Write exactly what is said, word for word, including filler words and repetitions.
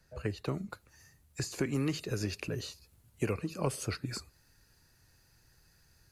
Richtung ist für ihn nicht ersichtlich, jedoch nicht auszuschließen.